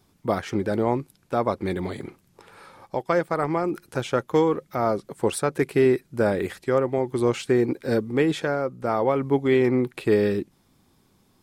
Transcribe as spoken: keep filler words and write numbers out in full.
به شنیدن آن دعوت می‌نماییم. آقای فرهمند، تشکر از فرصتی که در اختیار ما گذاشتین. میشه در اول بگوین که